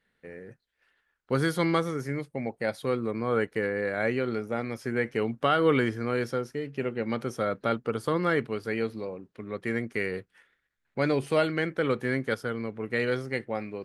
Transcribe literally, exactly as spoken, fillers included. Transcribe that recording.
eh, pues sí, son más asesinos como que a sueldo, ¿no? De que a ellos les dan así de que un pago, le dicen, oye, ¿sabes qué? Quiero que mates a tal persona y pues ellos lo, pues lo tienen que, bueno, usualmente lo tienen que hacer, ¿no? Porque hay veces que cuando